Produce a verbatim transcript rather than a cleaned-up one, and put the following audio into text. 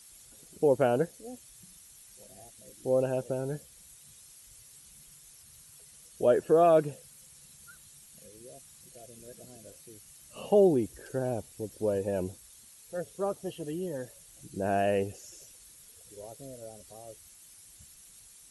Four pounder. Yeah. Four and a half pounder. White frog. There we go. We got him right behind us too. Holy crap, let's weigh him. First frogfish of the year. Nice. You walking it around the pause?